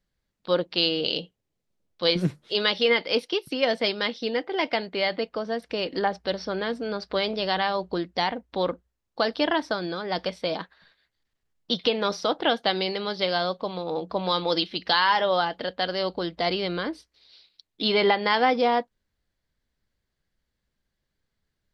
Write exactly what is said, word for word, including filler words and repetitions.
porque, pues, imagínate, es que sí, o sea, imagínate la cantidad de cosas que las personas nos pueden llegar a ocultar por cualquier razón, ¿no? La que sea. Y que nosotros también hemos llegado como, como a modificar o a tratar de ocultar y demás. Y de la nada ya